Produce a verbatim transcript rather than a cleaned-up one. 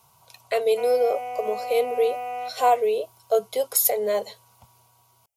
A menudo como Henry, Harry o Duke Sanada.